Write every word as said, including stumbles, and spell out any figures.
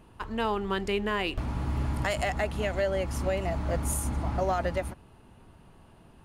known Monday night. I, I can't really explain it. It's a lot of different.